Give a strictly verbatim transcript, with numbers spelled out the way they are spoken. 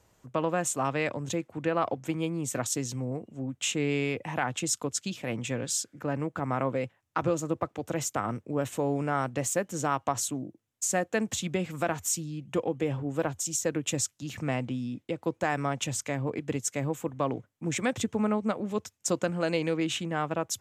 fotbalové Slávie Ondřej Kudela obvinění z rasismu vůči hráči skotských Rangers Glenu Kamarovi a byl za to pak potrestán UEFou na deset zápasů. Se ten příběh vrací do oběhu, vrací se do českých médií jako téma českého i britského fotbalu. Můžeme připomenout na úvod, co tenhle nejnovější návrat